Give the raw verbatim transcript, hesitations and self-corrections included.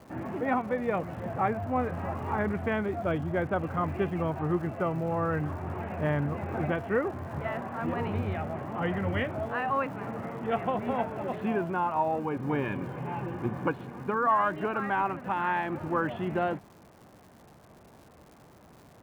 Be on video. I just want. I understand that like you guys have a competition going for who can sell more, and and is that true? Yes, I'm yeah. winning. Are you gonna win? I always win. Yo. She does not always win, but there are a good amount of times where she does.